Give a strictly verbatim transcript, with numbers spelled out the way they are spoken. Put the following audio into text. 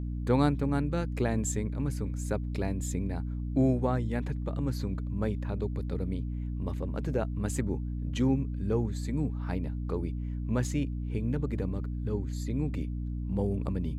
ꯇꯣꯉꯥꯟ ꯇꯣꯉꯥꯟꯕ ꯀ꯭ꯂꯦꯟꯁꯤꯡ ꯑꯃꯁꯨꯡ ꯁꯕꯀ꯭ꯂꯦꯟꯁꯤꯡꯅ ꯎ ꯋꯥ ꯌꯥꯟꯊꯠꯄ ꯑꯃꯁꯨꯡ ꯃꯩ ꯊꯥꯗꯣꯛꯄ ꯇꯧꯔꯝꯃꯤ꯫ ꯃꯐꯝ ꯑꯗꯨꯗ ꯃꯁꯤꯕꯨ ꯓꯨꯝ ꯂꯧꯎ ꯁꯤꯡꯎ ꯍꯥꯏꯅ ꯀꯧꯏ꯫ ꯃꯁꯤ ꯍꯤꯡꯅꯕꯒꯤꯗꯃꯛ ꯂꯧꯎ ꯁꯤꯡꯎꯒꯤ ꯃꯑꯣꯡ ꯑꯃꯅꯤ꯫